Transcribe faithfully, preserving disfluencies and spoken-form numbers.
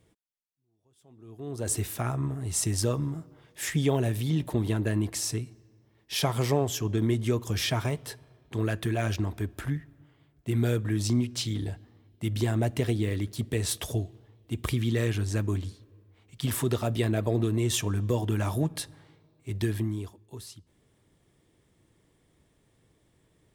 Nous ressemblerons à ces femmes et ces hommes, fuyant la ville qu'on vient d'annexer, chargeant sur de médiocres charrettes dont l'attelage n'en peut plus, des meubles inutiles, des biens matériels et qui pèsent trop, des privilèges abolis, et qu'il faudra bien abandonner sur le bord de la route et devenir aussi